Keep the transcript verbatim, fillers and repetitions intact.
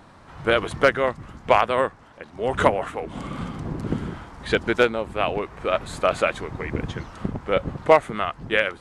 but it was bigger, badder and more colourful. Except they didn't have that loop. That's, that's actually quite bitching. But apart from that, yeah, it was